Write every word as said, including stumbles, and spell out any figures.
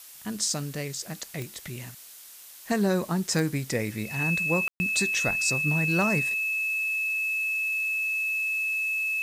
and Sundays at eight p m. Hello, I'm Toby Davey and welcome to Tracks of My Life.